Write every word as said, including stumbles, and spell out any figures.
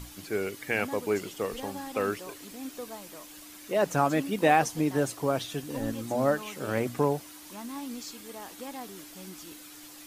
to camp. I believe it starts on Thursday. Yeah, Tommy, if you'd asked me this question in March or April,